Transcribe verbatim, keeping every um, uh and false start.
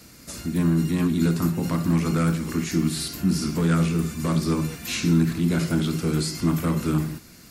Wiem, wiem, ile ten chłopak może dać. Wrócił z, z wojaży w bardzo silnych ligach, także to jest naprawdę